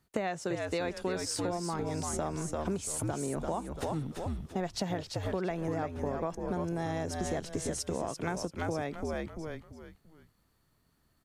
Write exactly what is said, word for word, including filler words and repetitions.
Det er så viktig, og jeg tror det er så mange som har mistet mye håp. Jeg vet ikke helt hvor lenge det har pågått, men spesielt de siste årene så tror jeg